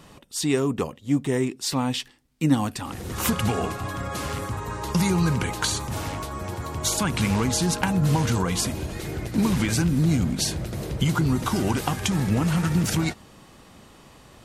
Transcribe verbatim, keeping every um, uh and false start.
co.uk slash in our time. Football, the Olympics, cycling races and motor racing, movies and news. You can record up to one hundred three